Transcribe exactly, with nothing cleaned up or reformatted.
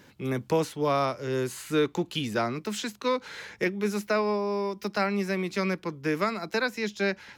posła z Kukiza. No to wszystko jakby zostało totalnie zamiecione pod dywan, a teraz jeszcze